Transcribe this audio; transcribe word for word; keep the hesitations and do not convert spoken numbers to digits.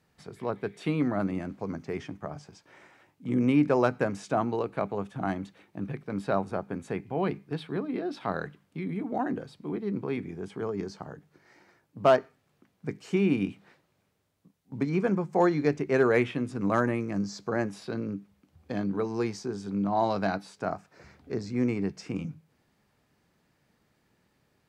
Let the team run the implementation process. You need to let them stumble a couple of times and pick themselves up and say, boy, this really is hard. You, you warned us, but we didn't believe you. This really is hard. But the key, but even before you get to iterations and learning and sprints and, and releases and all of that stuff, is you need a team.